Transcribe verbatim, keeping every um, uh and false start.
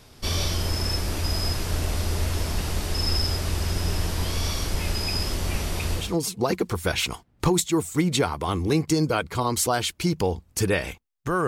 Like a professional. Post your free job on linkedin dot com slash people today.